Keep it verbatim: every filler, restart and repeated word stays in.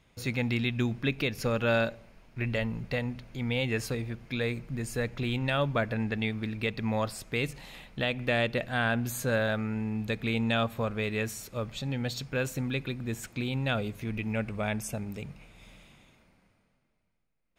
So you can delete duplicates or uh, redundant images. So if you click this uh, clean now button, then you will get more space like that. Apps um, the clean now for various options, you must press simply click this clean now if you did not want something.